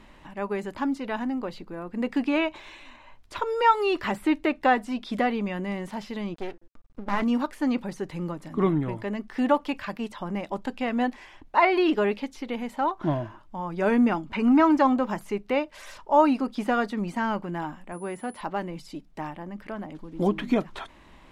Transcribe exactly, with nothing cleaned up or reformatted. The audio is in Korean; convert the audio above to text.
라고 해서 탐지를 하는 것이고요. 근데 그게 천 명이 갔을 때까지 기다리면은 사실은 이게 많이 확산이 벌써 된 거잖아요. 그럼요. 그러니까는 그렇게 가기 전에 어떻게 하면 빨리 이거를 캐치를 해서 어. 어, 열 명, 백 명 정도 봤을 때 어, 이거 기사가 좀 이상하구나라고 해서 잡아낼 수 있다라는 그런 알고리즘입니다. 어떻게